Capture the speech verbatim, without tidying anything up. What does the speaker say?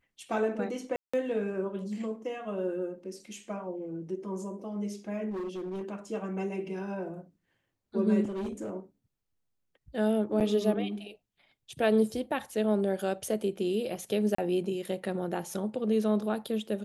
Je parle un peu Ouais. d'espagnol euh, rudimentaire euh, parce que je pars euh, de temps en temps en Espagne. J'aime bien partir à Malaga euh, ou à Mhm. Madrid. Ah, ouais, j'ai jamais Hum, été. Je planifie partir en Europe cet été. Est-ce que vous avez des recommandations pour des endroits que je devrais